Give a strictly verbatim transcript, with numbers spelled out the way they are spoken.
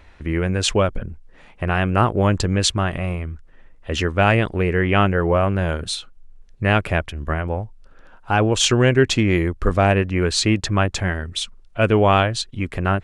you in this weapon, and I am not one to miss my aim, as your valiant leader yonder well knows. Now, Captain Bramble, I will surrender to you, provided you accede to my terms. Otherwise, you cannot